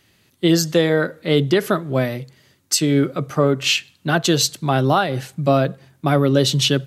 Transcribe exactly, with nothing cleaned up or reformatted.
Is there a different way to approach not just my life, but my relationship